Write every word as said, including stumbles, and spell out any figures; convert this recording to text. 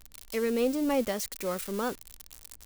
It remained in my desk drawer for months.